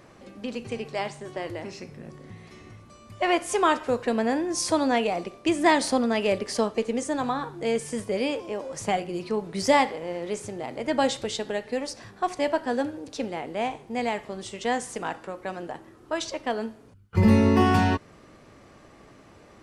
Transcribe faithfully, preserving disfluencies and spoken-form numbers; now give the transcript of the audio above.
Birliktelikler sizlerle. Teşekkür ederim. Evet, Simart programının sonuna geldik. Bizler sonuna geldik sohbetimizin ama e, sizleri e, o sergideki o güzel e, resimlerle de baş başa bırakıyoruz. Haftaya bakalım kimlerle neler konuşacağız Simart programında. Hoşça kalın.